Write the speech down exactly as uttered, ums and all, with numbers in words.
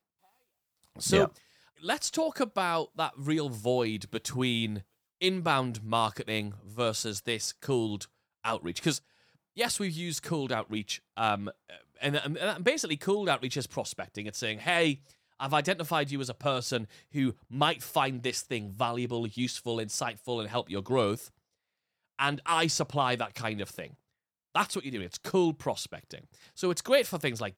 So yeah. let's talk about that real void between inbound marketing versus this cold outreach. Because, yes, we've used cold outreach, um, and, and basically cold outreach is prospecting. It's saying, hey, I've identified you as a person who might find this thing valuable, useful, insightful, and help your growth, and I supply that kind of thing. That's what you're doing. It's cold prospecting. So it's great for things like